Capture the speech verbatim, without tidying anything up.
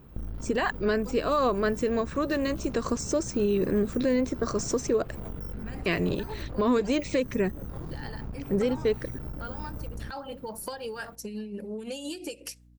انت لا، ما انت اه ما انت المفروض ان انت تخصصي، المفروض ان انت تخصصي وقت ما انت يعني. ما بتحاولي هو دي توفري. الفكرة. لا لا، انت دي طالما الفكرة. طالما انت بتحاولي توفري وقت ل- ونيتك